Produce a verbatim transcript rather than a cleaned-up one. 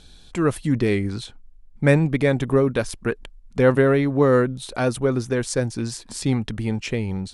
After a few days, men began to grow desperate. Their very words, as well as their senses, seemed to be in chains.